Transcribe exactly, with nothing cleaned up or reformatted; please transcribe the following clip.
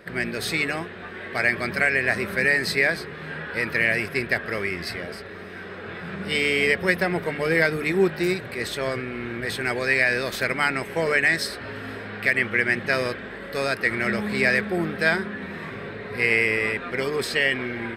mendocino para encontrarle las diferencias entre las distintas provincias. Y después estamos con Bodega Duriguti, que son, es una bodega de dos hermanos jóvenes que han implementado toda tecnología de punta. Eh, producen